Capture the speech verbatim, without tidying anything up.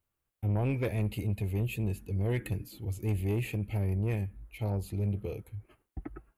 Among the anti-interventionist Americans was aviation pioneer Charles Lindbergh.